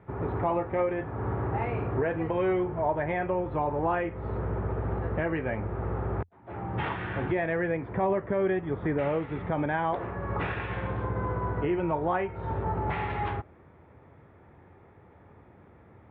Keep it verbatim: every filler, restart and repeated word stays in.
It's color coded. Hey. Red and blue, all the handles, all the lights, everything. Again, everything's color coded. You'll see the hoses coming out. Even the lights.